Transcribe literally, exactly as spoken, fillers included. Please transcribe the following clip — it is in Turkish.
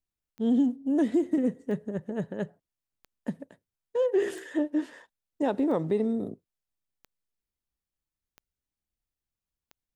Ya bilmiyorum benim